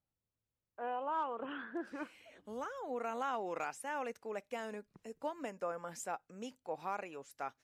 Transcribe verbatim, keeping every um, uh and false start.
Öö, Laura. Laura, Laura. Sä olit kuule käynyt kommentoimassa Mikko Harjusta